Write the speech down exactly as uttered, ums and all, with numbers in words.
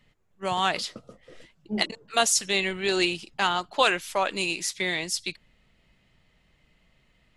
Right. And it must have been a really uh, quite a frightening experience because